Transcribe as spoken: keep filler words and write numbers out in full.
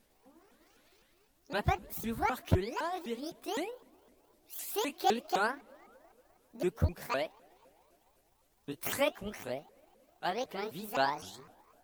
On peut voir que la vérité, c'est quelqu'un de concret, de très concret, avec un visage